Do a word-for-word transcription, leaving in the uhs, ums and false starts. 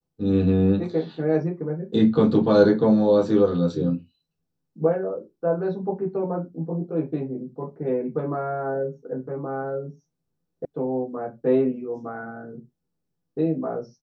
Ujú. Sí, ¿qué, qué me iba a decir? ¿Qué me iba a decir? ¿Y con tu padre cómo ha sido la relación? Bueno, tal vez un poquito más, un poquito difícil, porque él fue más, él fue más, esto, más serio, más, sí, más.